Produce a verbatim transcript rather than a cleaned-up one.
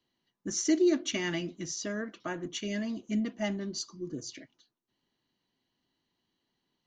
The City of Channing is served by the Channing Independent School District.